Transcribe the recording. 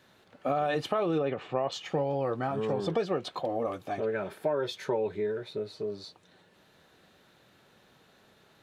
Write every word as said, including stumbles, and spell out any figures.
Uh, it's probably like a frost troll or a mountain mm. troll, someplace where it's cold, I would think. So we got a forest troll here, so this is